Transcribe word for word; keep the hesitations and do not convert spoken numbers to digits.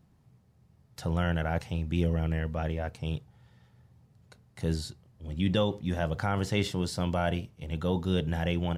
to learn that I can't be around everybody. I can't, because when you dope, you have a conversation with somebody and it go good. Now they want